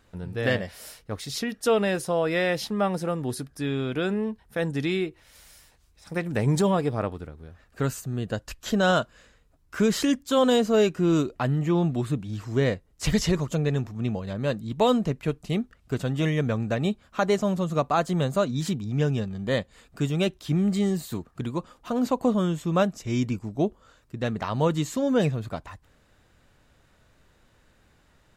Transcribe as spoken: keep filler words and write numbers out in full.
였는데 네네. 역시 실전에서의 실망스러운 모습들은 팬들이 상당히 좀 냉정하게 바라보더라고요. 그렇습니다. 특히나 그 실전에서의 그 안 좋은 모습 이후에 제가 제일 걱정되는 부분이 뭐냐면 이번 대표팀 그 전지훈련 명단이 하대성 선수가 빠지면서 이십이 명이었는데 그중에 김진수 그리고 황석호 선수만 제이리그고 그다음에 나머지 이십 명의 선수가 다